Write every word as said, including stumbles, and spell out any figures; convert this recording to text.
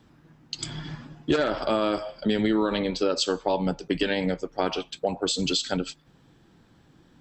Yeah, uh, I mean, we were running into that sort of problem at the beginning of the project. One person just kind of